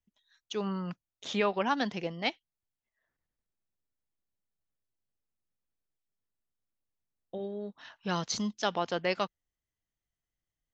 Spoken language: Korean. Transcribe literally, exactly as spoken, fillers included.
좀 기억을 하면 되겠네? 오, 야, 진짜 맞아. 내가